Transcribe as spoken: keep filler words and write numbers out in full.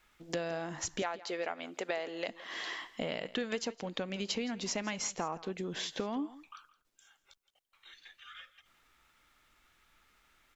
spiagge veramente belle. Eh, tu invece appunto mi dicevi non ci sei mai stato, giusto?